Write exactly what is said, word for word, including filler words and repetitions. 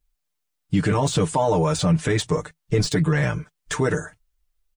You can also follow us on Facebook, Instagram, Twitter.